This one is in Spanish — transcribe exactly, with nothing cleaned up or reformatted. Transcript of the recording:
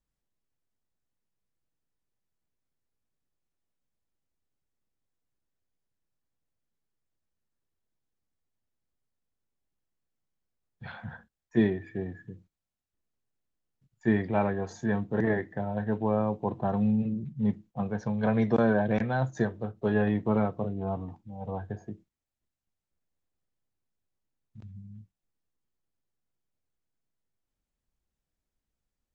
Sí, sí, sí. Sí, claro, yo siempre que cada vez que pueda aportar un, mi- aunque sea un granito de arena, siempre estoy ahí para, para ayudarlo. La verdad es que sí. Ujú.